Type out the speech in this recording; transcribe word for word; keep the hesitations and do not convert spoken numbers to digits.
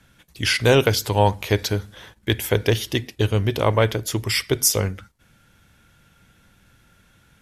Die Schnellrestaurant-Kette wird verdächtigt, ihre Mitarbeiter zu bespitzeln.